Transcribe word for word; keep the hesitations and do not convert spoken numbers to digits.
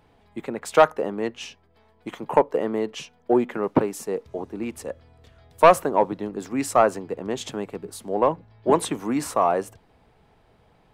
You can extract the image, you can crop the image, or you can replace it or delete it. First thing I'll be doing is resizing the image to make it a bit smaller. Once you've resized,